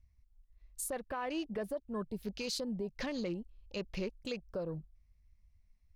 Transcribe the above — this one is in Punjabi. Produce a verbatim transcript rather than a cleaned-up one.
ਸਰਕਾਰੀ ਗਜ਼ਟ ਨੋਟੀਫਿਕੇਸ਼ਨ ਦੇਖਣ ਲਈ ਇੱਥੇ ਕਲਿੱਕ ਕਰੋ।